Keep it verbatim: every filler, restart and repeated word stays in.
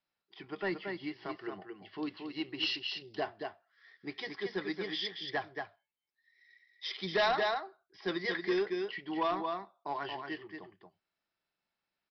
Tu ne peux pas étudier simplement. Il faut étudier Beshkida. Mais qu'est-ce que ça veut dire Shkida? Shkida, ça veut dire que tu dois en rajouter tout le temps.